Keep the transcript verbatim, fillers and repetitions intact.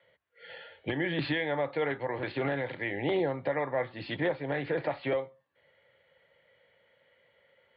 Les musiciens, amateurs et professionnels réunis ont alors participé à ces manifestations.